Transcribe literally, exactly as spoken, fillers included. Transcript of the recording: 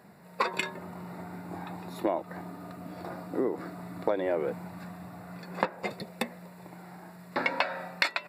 Smoke. Ooh, plenty of it.